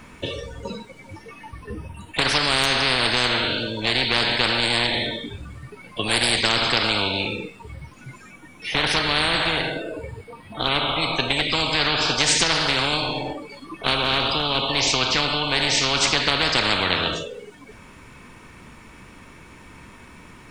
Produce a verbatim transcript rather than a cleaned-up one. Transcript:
फिर फरमाया कि अगर मेरी बात करनी है तो मेरी इताअत करनी होगी। फिर फरमाया कि आपकी तबीयतों के रुख जिस तरफ भी हों, अब आपको अपनी सोचों को मेरी सोच के ताबे करना पड़ेगा।